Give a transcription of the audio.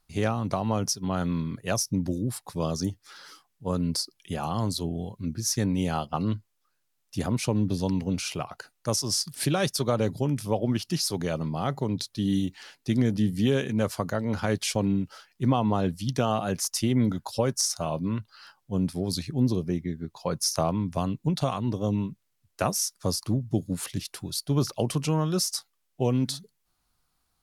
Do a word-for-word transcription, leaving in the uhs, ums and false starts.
her, damals in meinem ersten Beruf quasi. Und ja, so ein bisschen näher ran, die haben schon einen besonderen Schlag. Das ist vielleicht sogar der Grund, warum ich dich so gerne mag und die Dinge, die wir in der Vergangenheit schon immer mal wieder als Themen gekreuzt haben und wo sich unsere Wege gekreuzt haben, waren unter anderem das, was du beruflich tust. Du bist Autojournalist und